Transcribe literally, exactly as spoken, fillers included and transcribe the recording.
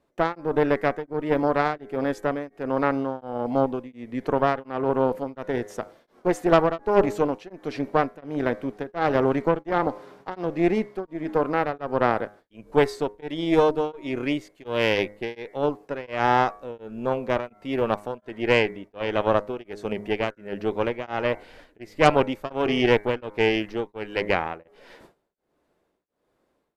tanto delle categorie morali che onestamente non hanno modo di, di trovare una loro fondatezza. Questi lavoratori sono centocinquantamila in tutta Italia, lo ricordiamo, hanno diritto di ritornare a lavorare. In questo periodo il rischio è che oltre a eh, non garantire una fonte di reddito ai lavoratori che sono impiegati nel gioco legale, rischiamo di favorire quello che è il gioco illegale.